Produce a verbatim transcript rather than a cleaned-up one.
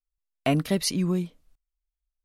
Angrebsivrig.